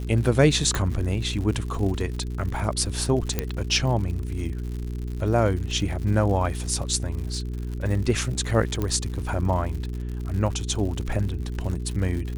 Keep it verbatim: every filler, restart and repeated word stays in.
In vivacious company she would have called it, and perhaps have thought it, a charming view. Alone she had no eye for such things, an indifference characteristic of her mind, and not at all dependent upon its mood.